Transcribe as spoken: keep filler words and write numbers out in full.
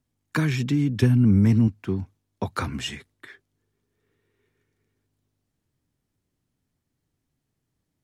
Každý den, minutu, okamžik.